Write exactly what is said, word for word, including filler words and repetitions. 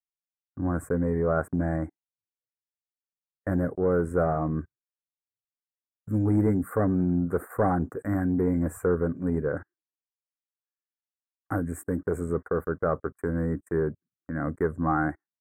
I want to say maybe last May. And it was um, leading from the front and being a servant leader. I just think this is a perfect opportunity to, you know, give my